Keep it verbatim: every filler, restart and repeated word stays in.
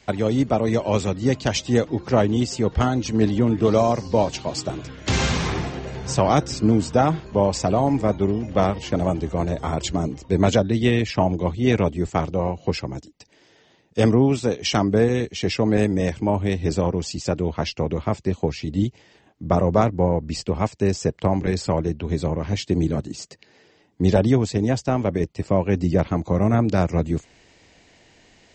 دریایی برای آزادی کشتی اوکراینی سی و پنج میلیون دلار باج خواستند. ساعت نوزده با سلام و درود بر شنوندگان ارجمند. به مجله شامگاهی رادیو فردا خوش آمدید. امروز شنبه ششم مهر ماه هزار و سیصد و هشتاد و هفت خورشیدی برابر با بیست و هفتم سپتامبر سال دو هزار و هشت میلادی است. میرعلی حسینی هستم و به اتفاق دیگر همکارانم در رادیو